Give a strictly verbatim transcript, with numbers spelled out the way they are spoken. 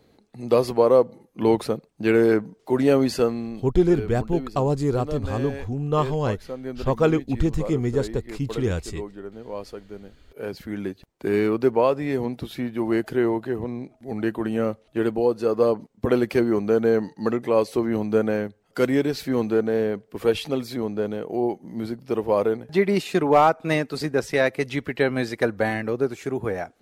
दस बारह লোক सन যেড়ে কুড়িয়া মিশন। হোটেলের ব্যাপক আওয়াজে রাতে ভালো ঘুম না হওয়ায় সকালে উঠে থেকে মেজাজটা খিচড়ে আছে। ਇਸ ਫੀਲਡ ਵਿੱਚ ਤੇ ਉਹਦੇ ਬਾਅਦ ਹੀ ਹੁਣ ਤੁਸੀਂ ਜੋ ਵੇਖ ਰਹੇ ਹੋ ਕਿ ਹੁਣ ਮੁੰਡੇ ਕੁੜੀਆਂ ਜਿਹੜੇ ਬਹੁਤ ਜ਼ਿਆਦਾ ਪੜ੍ਹੇ ਲਿਖੇ ਵੀ ਹੁੰਦੇ ਨੇ, ਮਿਡਲ ਕਲਾਸ ਤੋਂ ਵੀ ਹੁੰਦੇ ਨੇ, ਕਰੀਅਰਿਸਟ ਵੀ ਹੁੰਦੇ ਨੇ, ਪ੍ਰੋਫੈਸ਼ਨਲਸ ਵੀ ਹੁੰਦੇ ਨੇ, ਉਹ ਮਿਊਜ਼ਿਕ ਦੀ ਤਰਫ ਆ ਰਹੇ ਨੇ। ਜਿਹੜੀ ਸ਼ੁਰੂਆਤ ਨੇ ਤੁਸੀਂ ਦੱਸਿਆ ਕਿ ਜੁਪੀਟਰ ਮਿਊਜ਼ੀਕਲ ਬੈਂਡ ਉਹਦੇ ਤੋਂ ਸ਼ੁਰੂ ਹੋਇਆ,